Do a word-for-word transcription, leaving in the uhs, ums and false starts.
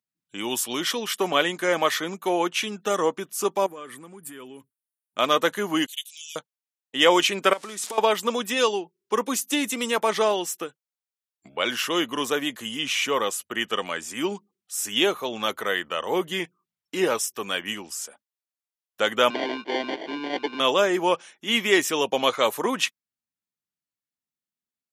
И услышал, что маленькая машинка очень торопится по важному делу. Она так и выкрикнула: «Я очень тороплюсь по важному делу! Пропустите меня, пожалуйста!» Большой грузовик еще раз притормозил, съехал на край дороги и остановился. Тогда маленькая машина обогнала его и, весело помахав ручкой,